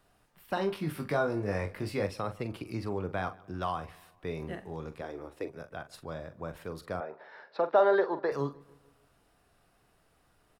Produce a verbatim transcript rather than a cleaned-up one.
Thank you for going there, because yes, I think it is all about life being yeah. all a game. I think that that's where, where Phil's going. So I've done a little bit of